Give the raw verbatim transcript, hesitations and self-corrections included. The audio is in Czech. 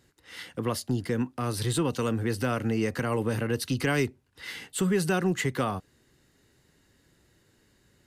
Vlastníkem a zřizovatelem hvězdárny je Královéhradecký kraj. Co hvězdárnu čeká?